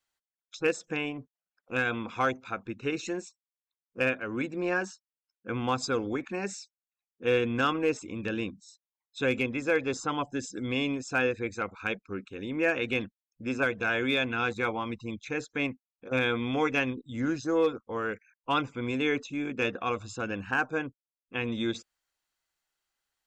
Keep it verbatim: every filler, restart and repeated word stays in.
chest pain, um, heart palpitations, uh, arrhythmias, uh, muscle weakness, uh, numbness in the limbs. So again, these are the some of the main side effects of hyperkalemia. Again, these are diarrhea, nausea, vomiting, chest pain, uh, more than usual or unfamiliar to you that all of a sudden happen, and you